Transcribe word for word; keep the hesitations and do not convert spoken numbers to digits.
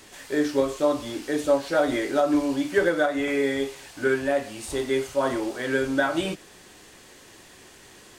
Et soixante-dix et sans charrier, la nourriture est variée. Le lundi c'est des faillots et le mardi